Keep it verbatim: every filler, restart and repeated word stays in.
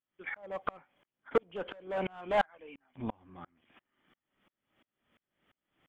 الحلقة حجة لنا لا علينا. اللهم آمين.